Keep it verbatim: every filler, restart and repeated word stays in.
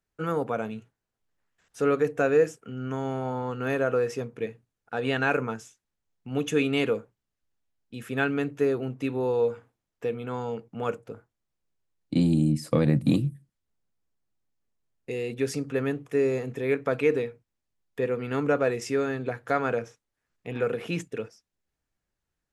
nuevo para mí. Solo que esta vez no, no era lo de siempre. Habían armas, mucho dinero y finalmente un tipo terminó muerto. Y sobre ti, Eh, yo simplemente entregué el paquete, pero mi nombre apareció en las cámaras, en los registros.